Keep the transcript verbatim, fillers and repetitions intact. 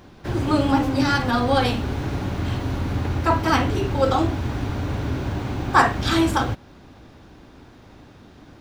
มึงมันยากนะเว้ยกับการที่กูต้องตัดใครสัก